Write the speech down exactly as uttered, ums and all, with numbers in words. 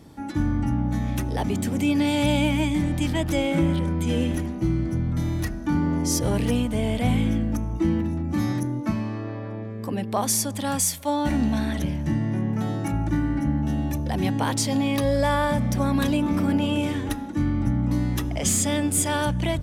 L'abitudine di vederti sorridere, come posso trasformare la mia pace nella tua malinconia e senza pretendere